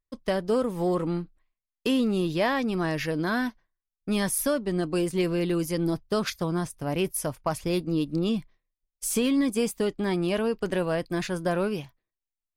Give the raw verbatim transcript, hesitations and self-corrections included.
Теодор Вурм. И ни я, ни моя жена, не особенно боязливые люди, но то, что у нас творится в последние дни, сильно действует на нервы и подрывает наше здоровье.